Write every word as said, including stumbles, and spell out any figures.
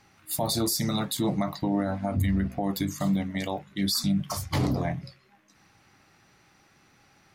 Fossils similar to "Maclouria" have been reported from the Middle Eocene of England.